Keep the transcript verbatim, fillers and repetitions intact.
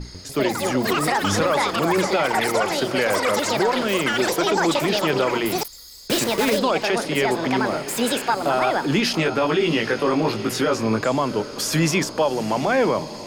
История с Дзюбой. Сразу моментально его отцепляют от сборной, и это будет лишнее давление. И, ну, отчасти я его понимаю. А, лишнее давление, которое может быть связано на команду в связи с Павлом Мамаевым,